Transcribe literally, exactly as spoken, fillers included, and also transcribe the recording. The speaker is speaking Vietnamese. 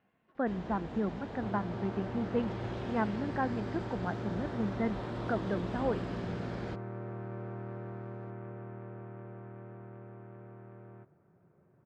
phần giảm thiểu mất cân bằng về tính hy sinh nhằm nâng cao nhận thức của mọi tầng lớp nhân dân, cộng đồng xã hội.